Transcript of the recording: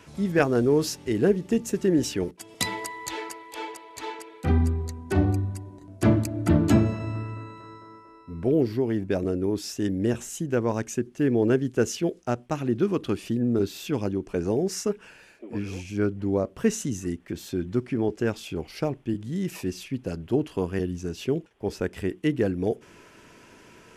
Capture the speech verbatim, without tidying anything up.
Yves Bernanos est l'invité de cette émission. Bonjour Yves Bernanos et merci d'avoir accepté mon invitation à parler de votre film sur Radio Présence. Bonjour. Je dois préciser que ce documentaire sur Charles Péguy fait suite à d'autres réalisations consacrées également